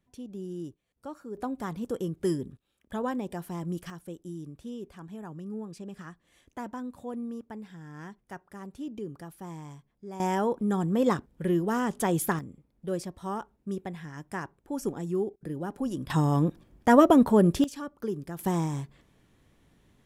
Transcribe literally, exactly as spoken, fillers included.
ที่ดีก็คือต้องการให้ตัวเองตื่นเพราะว่าในกาแฟมีคาเฟอีนที่ทำให้เราไม่ง่วงใช่ไหมคะแต่บางคนมีปัญหากับการที่ดื่มกาแฟแล้วนอนไม่หลับหรือว่าใจสั่นโดยเฉพาะมีปัญหากับผู้สูงอายุหรือว่าผู้หญิงท้องแต่ว่าบางคนที่ชอบกลิ่นกาแฟ